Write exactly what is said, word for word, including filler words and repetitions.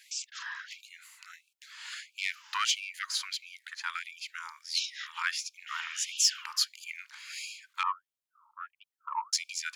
Ihre deutschen Wachstumsindikator leider nicht mehr so leicht in eine Position zu gehen. Ähm, auch sie dieser